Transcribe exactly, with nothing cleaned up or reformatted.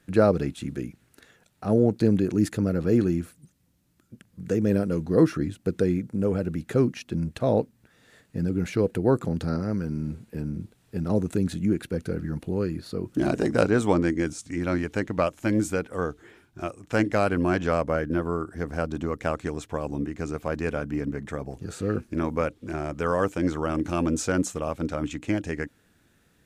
job at H E B. I want them to at least come out of A-Leave. They may not know groceries, but they know how to be coached and taught, and they're going to show up to work on time and and, and all the things that you expect out of your employees. So yeah, I think that is one thing. Is you know you think about things that are. Uh, thank God in my job I'd never have had to do a calculus problem, because if I did, I'd be in big trouble. Yes, sir. You know, but uh, there are things around common sense that oftentimes you can't take a